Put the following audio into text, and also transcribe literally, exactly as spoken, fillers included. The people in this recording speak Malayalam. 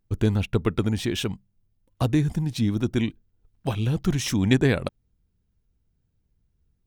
കുടുംബത്തെ നഷ്ടപ്പെട്ടതിനുശേഷം അദ്ദേഹത്തിന്റെ ജീവിതത്തിൽ വല്ലാത്തൊരു ശൂന്യതയാണ്.